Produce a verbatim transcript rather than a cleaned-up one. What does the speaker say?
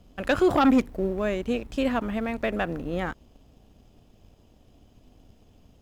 มันก็คือความผิดกูเว้ยที่ที่ทำให้แม่งเป็นแบบนี้อ่ะ